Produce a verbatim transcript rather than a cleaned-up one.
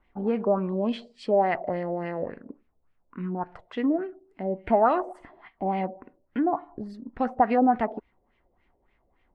w jego mieście matczynym, Teos, no, postawiono taki